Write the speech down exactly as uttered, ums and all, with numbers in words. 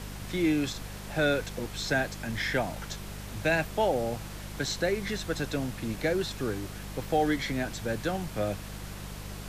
confused, hurt, upset and shocked. Therefore, the stages that a dumpy goes through before reaching out to their dumper